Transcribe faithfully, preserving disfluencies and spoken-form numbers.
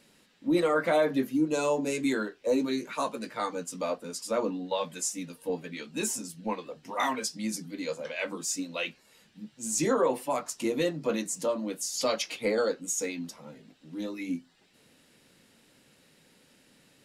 Ween Archived, if you know maybe, or anybody, hop in the comments about this, because I would love to see the full video. This is one of the brownest music videos I've ever seen. Like, zero fucks given, but it's done with such care at the same time. Really